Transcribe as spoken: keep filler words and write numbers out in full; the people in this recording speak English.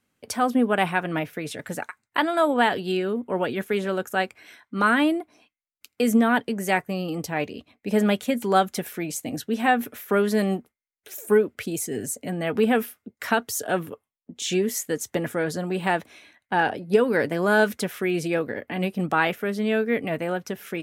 it tells me what I have in my freezer. Because I, I don't know about you or what your freezer looks like. Mine is not exactly neat and tidy because my kids love to freeze things. We have frozen fruit pieces in there. We have cups of juice that's been frozen. We have uh, yogurt. They love to freeze yogurt. I know you can buy frozen yogurt. No, they love to freeze